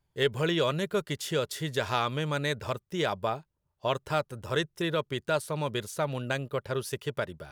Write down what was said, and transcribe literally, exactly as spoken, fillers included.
ଏଭଳି ଅନେକ କିଛି ଅଛି ଯାହା ଆମେମାନେ ଧର୍‌ତୀ ଆବା, ଅର୍ଥାତ୍ ଧରିତ୍ରୀର ପିତାସମ ବିର୍ସା ମୁଣ୍ଡାଙ୍କଠାରୁ ଶିଖିପାରିବା ।